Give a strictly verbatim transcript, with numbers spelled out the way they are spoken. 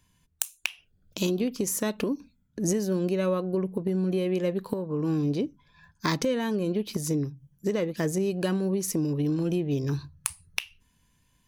Enjuki ssatu zizungira waggulu ku bimuli ebirabika obulungi ate era ng'enjuki zino zirabika ziyigga mubisi mu bimuli bino.